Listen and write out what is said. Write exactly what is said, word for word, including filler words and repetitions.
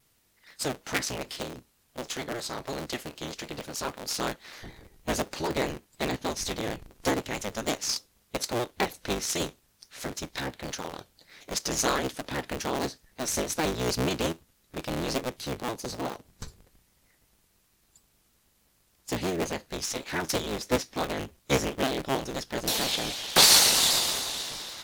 So pressing a key will trigger a sample, and different keys trigger different samples. So there's a plugin in F L Studio dedicated to this. It's called F P C, Fruity Pad Controller. It's designed for pad controllers, and since they use MIDI, we can use it with keyboards as well. So here is F P C. How to use this plugin isn't really important to this presentation.